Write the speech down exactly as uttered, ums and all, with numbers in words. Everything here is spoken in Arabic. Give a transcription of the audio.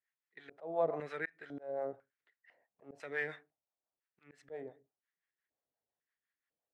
اللي طور نظرية ال- النسبية النسبية.